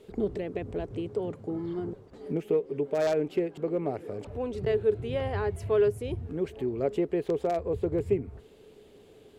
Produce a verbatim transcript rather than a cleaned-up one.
Nu trebuie plătit oricum. Nu știu, după aia în ce băgăm marfa. Pungi de hârtie ați folosit? Nu știu, la ce preț o să, o să găsim.